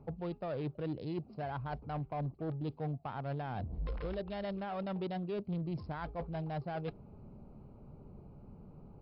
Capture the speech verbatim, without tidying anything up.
po ito April eighth sa lahat ng pampublikong paaralan. Tulad nga ng naunang binanggit, hindi sakop ng nasabing